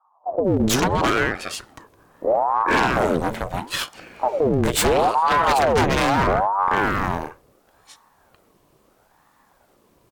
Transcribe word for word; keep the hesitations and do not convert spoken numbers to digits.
전화를 하셨습니다. 그쵸?